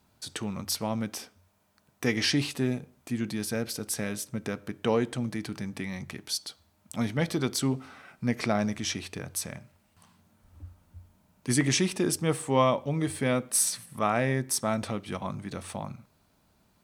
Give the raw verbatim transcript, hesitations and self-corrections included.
zu tun. Und zwar mit der Geschichte, die du dir selbst erzählst, mit der Bedeutung, die du den Dingen gibst. Und ich möchte dazu eine kleine Geschichte erzählen. Diese Geschichte ist mir vor ungefähr zwei, zweieinhalb Jahren widerfahren.